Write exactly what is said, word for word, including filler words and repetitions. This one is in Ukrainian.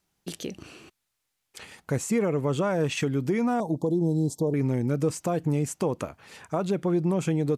Касірер вважає, що людина у порівнянні з твариною недостатня істота, адже по відношенню до